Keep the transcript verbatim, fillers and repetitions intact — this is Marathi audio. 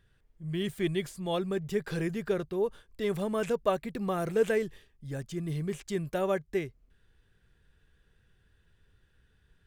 मी फिनिक्स मॉलमध्ये खरेदी करतो तेव्हा माझं पाकीट मारलं जाईल याची नेहमीच चिंता वाटते.